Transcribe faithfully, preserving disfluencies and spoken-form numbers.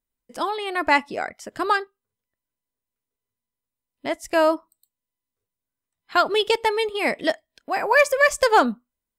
It's only in our backyard, so come on. Let's go. Help me get them in here. Look, where, where's the rest of them?